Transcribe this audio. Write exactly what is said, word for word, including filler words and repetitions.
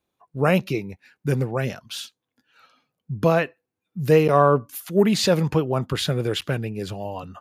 ranking than the Rams. But they are forty-seven point one percent of their spending is on